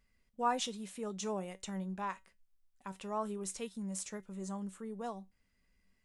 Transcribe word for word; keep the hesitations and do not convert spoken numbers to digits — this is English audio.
Why should he feel joy at turning back? After all, he was taking this trip of his own free will.